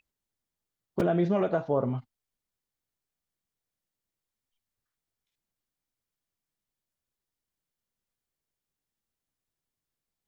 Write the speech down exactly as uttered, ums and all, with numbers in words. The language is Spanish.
con la misma plataforma.